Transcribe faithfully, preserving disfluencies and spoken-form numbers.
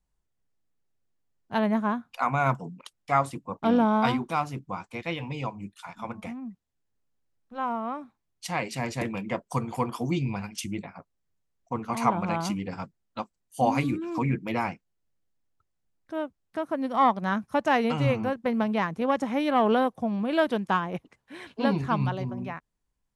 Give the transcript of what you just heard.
อะไรนะคะอาม่าผมเก้าสิบกว่าปีอ๋อเหรออายุเก้าสิบกว่าแกก็ยังไม่ยอมหยุดขายอืข้าวมันไก่มเหรอใช่ใช่ใช่เหมือนกับคนคนเขาวิ่งมาทั้งชีวิตนะครับคนเขาอ๋อเหรอคะทำมาทั้งชีวิตนะครับแล้วพออืให้หยุดมเขาหยุดไม่ได้ก็ก็คนนึกออกนะเข้าใจจเอริงๆก็อเป็นบางอย่างที่ว่าจะให้เราเลิกคงไม่เลิกจนตาย อื เลิกทำอะไรมอืมอืมบางอย่าง